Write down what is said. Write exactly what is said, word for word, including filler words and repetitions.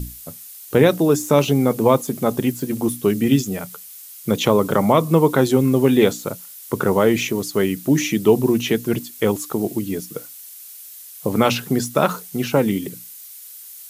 Пряталась сажень на двадцать на тридцать в густой березняк. Начало громадного казенного леса, покрывающего своей пущей добрую четверть Элского уезда. В наших местах не шалили.